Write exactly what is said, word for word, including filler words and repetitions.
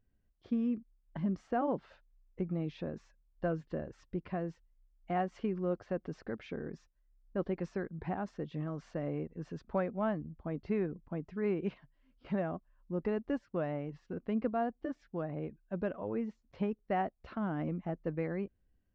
he himself, Ignatius, does this, because as he looks at the scriptures, he'll take a certain passage and he'll say, this is point one, point two, point three, you know, look at it this way, so think about it this way, but always take that time at the very